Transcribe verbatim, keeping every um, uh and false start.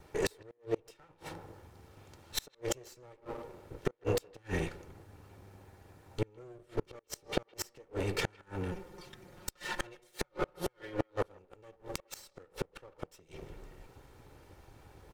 is really tough. So it is like Britain today. You move from place to place, get where you can, and, and it felt very relevant, and they're desperate for property.